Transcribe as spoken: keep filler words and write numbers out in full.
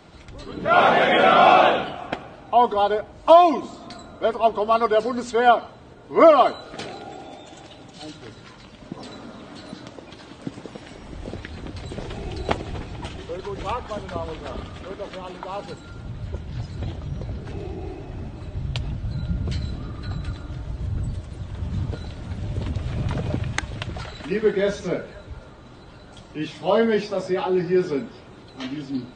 Guten Tag, Herr General! Auch gerade aus! Weltraumkommando der Bundeswehr, rührt euch! Schönen guten Tag, meine Damen und Herren. Schön, dass wir alle da sind. Liebe Gäste, ich freue mich, dass Sie alle hier sind an diesem